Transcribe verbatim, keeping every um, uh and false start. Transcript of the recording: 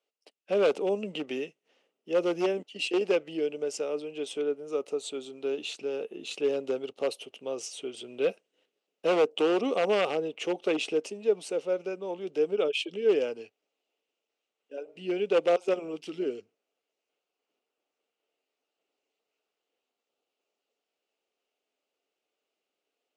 Evet, onun gibi ya da diyelim ki şey de bir yönü mesela az önce söylediğiniz atasözünde işle işleyen demir pas tutmaz sözünde. Evet, doğru ama hani çok da işletince bu sefer de ne oluyor? Demir aşınıyor yani. Yani bir yönü de bazen unutuluyor.